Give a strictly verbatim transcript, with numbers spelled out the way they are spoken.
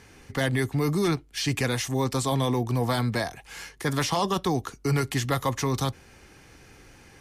Pernyők mögül sikeres volt az analóg november. Kedves hallgatók, önök is bekapcsolódhat